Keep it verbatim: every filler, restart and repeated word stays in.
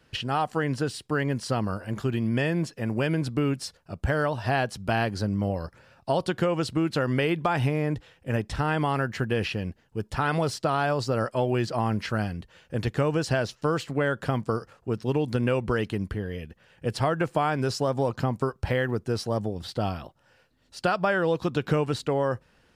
Offerings this spring and summer, including men's and women's boots, apparel, hats, bags, and more. Altacovis boots are made by hand in a time-honored tradition with timeless styles that are always on trend. And Tecovas has first-wear comfort with little to no break-in period. It's hard to find this level of comfort paired with this level of style. Stop by your local Tecovas store